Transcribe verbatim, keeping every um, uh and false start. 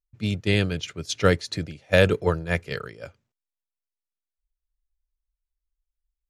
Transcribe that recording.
be damaged with strikes to the head or neck area.